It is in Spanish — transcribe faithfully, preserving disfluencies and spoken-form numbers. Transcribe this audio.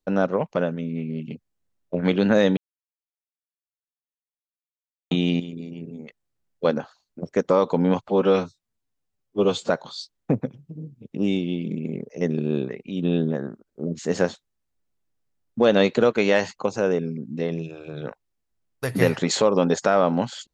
arroz para mi, con mi luna de miel. Y bueno, más que todo comimos puros, puros tacos. Y, el, y el- esas, bueno, y creo que ya es cosa del, del, ¿De qué? del resort donde estábamos.